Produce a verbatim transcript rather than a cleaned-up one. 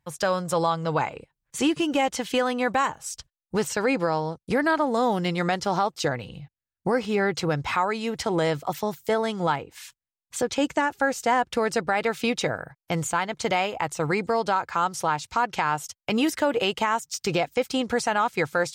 milestones along the way, so you can get to feeling your best. With Cerebral, you're not alone in your mental health journey. We're here to empower you to live a fulfilling life. So take that first step towards a brighter future and sign up today at Cerebral.com slash podcast and use code ACAST to get fifteen percent off your first